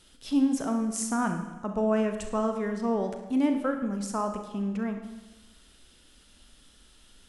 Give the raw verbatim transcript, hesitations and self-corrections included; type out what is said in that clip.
king's own son, a boy of twelve years old, inadvertently saw the king drink.